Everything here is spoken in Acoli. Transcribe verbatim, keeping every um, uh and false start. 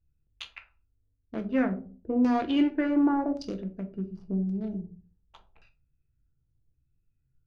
Ajo, pingo in pe imarö cito ka tic i ceng angwen?